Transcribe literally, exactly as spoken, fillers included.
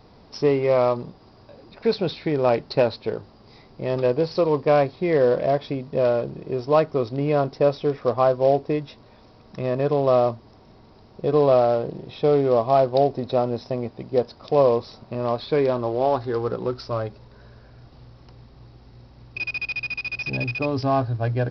It's a um, Christmas tree light tester. And uh, this little guy here actually uh, is like those neon testers for high voltage, and it'll uh, it'll uh, show you a high voltage on this thing if it gets close. And I'll show you on the wall here what it looks like. And it goes off if I get